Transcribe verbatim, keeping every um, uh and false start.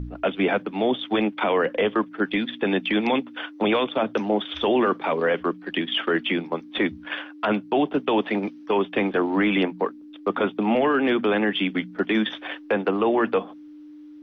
as we had the most wind power ever produced in a June month, and we also had the most solar power ever produced for a June month too. And both of those, thing, those things are really important, because the more renewable energy we produce, then the lower the